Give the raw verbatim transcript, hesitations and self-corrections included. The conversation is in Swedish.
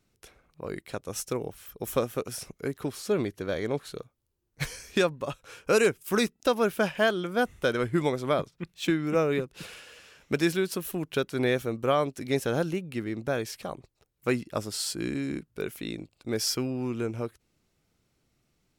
var ju katastrof. Och för, för, för kossor mitt i vägen också. Jag bara, hörru, flytta på det för helvete. Det var hur många som helst. Tjurar och helt. Men till slut så fortsätter vi ner för en brant. Här ligger vi i en bergskant. Det var alltså superfint med solen högt